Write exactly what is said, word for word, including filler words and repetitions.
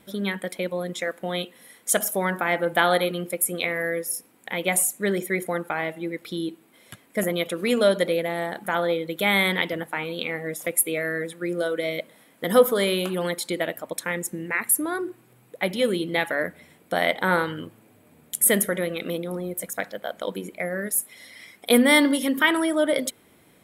looking at the table in SharePoint. Steps four and five of validating, fixing errors. I guess really three, four, and five you repeat, because then you have to reload the data, validate it again, identify any errors, fix the errors, reload it. Then hopefully you only have to do that a couple times maximum. Ideally never, but um, since we're doing it manually, it's expected that there'll be errors. And then we can finally load it into